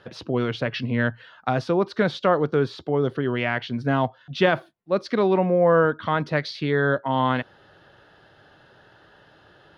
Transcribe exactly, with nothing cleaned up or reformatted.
spoiler section here. Uh, so let's going to start with those spoiler-free reactions. Now, Jeff, let's get a little more context here on